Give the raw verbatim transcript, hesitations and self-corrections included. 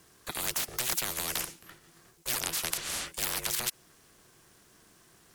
kan ooit een beter worden.